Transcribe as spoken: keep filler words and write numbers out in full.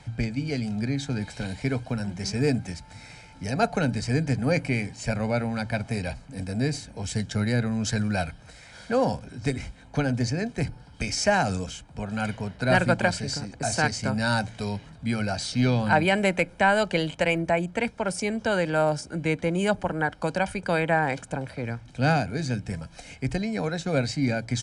pedía el ingreso de extranjeros con antecedentes. Y además con antecedentes no es que se robaron una cartera, ¿entendés? O se chorearon un celular. No, te, con antecedentes pesados por narcotráfico, narcotráfico ases, asesinato, violación. Habían detectado que el treinta y tres por ciento de los detenidos por narcotráfico era extranjero. Claro, ese es el tema. Esta línea Horacio García, que